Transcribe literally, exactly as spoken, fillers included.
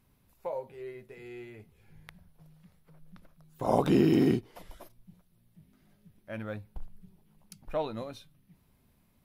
Foggy. Foggy. Anyway, probably notice.